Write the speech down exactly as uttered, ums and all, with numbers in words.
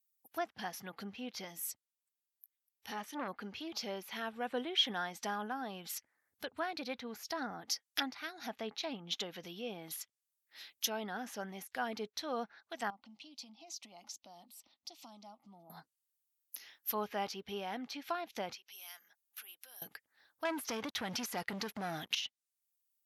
with personal computers. Personal computers have revolutionized our lives, but where did it all start, and how have they changed over the years? Join us on this guided tour with our computing history experts to find out more. four thirty p m to five thirty p m, free book, Wednesday the twenty-second of March.